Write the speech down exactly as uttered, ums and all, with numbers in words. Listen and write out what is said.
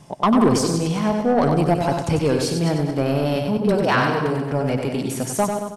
아무리 열심히 하고 언니가 봐도 되게 열심히 하는데 형도 여기 안 오는 그런 애들이 있었어?